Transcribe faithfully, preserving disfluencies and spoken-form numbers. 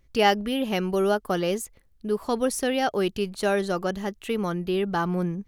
Tyagbir Hem Barua college দুশ বছৰীয়া ঐতিহ্যৰ জগদ্ধাত্ৰী মন্দিৰ বামুণ